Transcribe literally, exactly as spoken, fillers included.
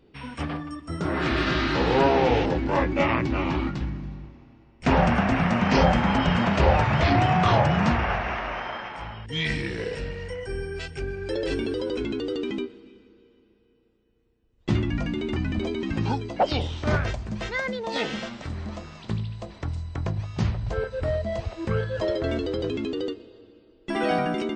Oh, banana. Yeah.